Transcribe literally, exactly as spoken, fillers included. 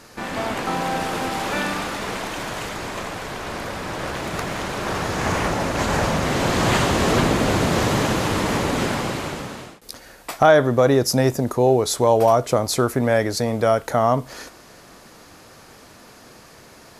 Hi everybody, it's Nathan Kuhl with Swell Watch on surfing magazine dot com.